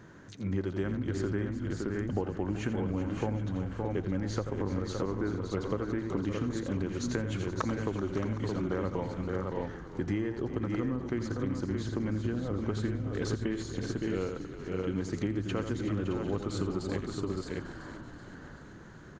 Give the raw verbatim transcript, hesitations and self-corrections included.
Near the dam yesterday, yesterday about the pollution, and we informed, we informed that many suffer from respiratory conditions and that the stench coming from the dam is unbearable. unbearable. The D A had opened a criminal case against the municipal manager, requesting the S F S uh, uh, to investigate the charges under the Water Services Act.